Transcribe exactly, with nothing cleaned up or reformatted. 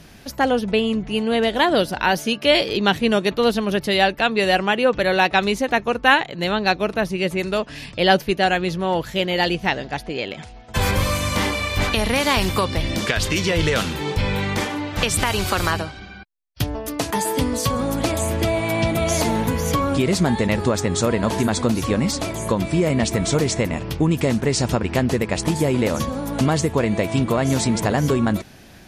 hasta los veintinueve grados, así que imagino que todos hemos hecho ya el cambio de armario, pero la camiseta corta, de manga corta, sigue siendo el outfit ahora mismo generalizado en Castilla y León. Herrera en COPE. Castilla y León. Estar informado. ¿Quieres mantener tu ascensor en óptimas condiciones? Confía en Ascensores Cener, única empresa fabricante de Castilla y León. Más de cuarenta y cinco años instalando y manteniendo